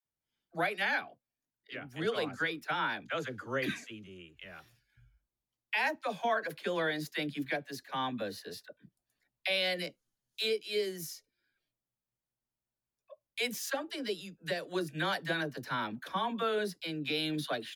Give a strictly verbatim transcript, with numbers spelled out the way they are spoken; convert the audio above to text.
right now. Yeah, really awesome. Great time. That was a great C D, yeah. At the heart of Killer Instinct, you've got this combo system. And it is, it's something that you that was not done at the time. Combos in games like